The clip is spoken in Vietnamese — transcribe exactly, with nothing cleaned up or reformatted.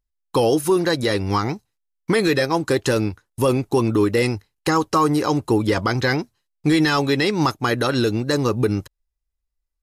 cổ vươn ra dài ngoẵng. Mấy người đàn ông cởi trần, vận quần đùi đen, cao to như ông cụ già bán rắn. Người nào người nấy mặt mày đỏ lựng đang ngồi bình